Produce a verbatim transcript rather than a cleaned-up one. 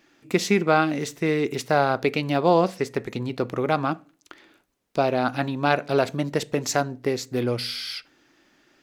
que sirva este, esta pequeña voz, este pequeñito programa, para animar a las mentes pensantes de los